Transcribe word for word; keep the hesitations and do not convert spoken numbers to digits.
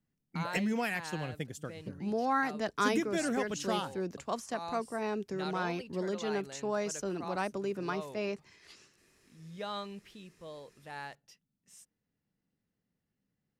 I and we might actually want to think of starting here. More that so I grow spiritually through the twelve-step program, through my religion Island, of choice, and what I believe in my faith. Young people that